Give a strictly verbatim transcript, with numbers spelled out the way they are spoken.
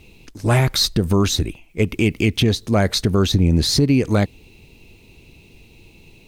lacks diversity. It it it just lacks diversity in the city. It lacks